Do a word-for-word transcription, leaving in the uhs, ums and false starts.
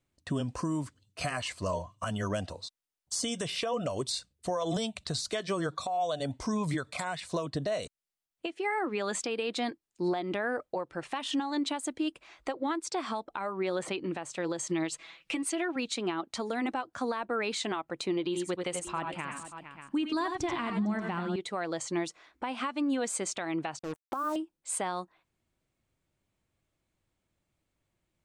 to improve cash flow on your rentals. See the show notes for a link to schedule your call and improve your cash flow today. If you're a real estate agent, lender, or professional in Chesapeake that wants to help our real estate investor listeners, consider reaching out to learn about collaboration opportunities with, with this, this podcast. podcast. We'd, We'd love, love to add, add more value to our listeners by having you assist our investors buy, sell,